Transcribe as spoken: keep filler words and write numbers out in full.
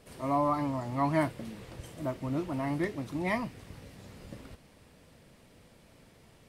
lâu lâu ăn là ngon ha. Đợt mùa nước mình ăn riết mình cũng ngán.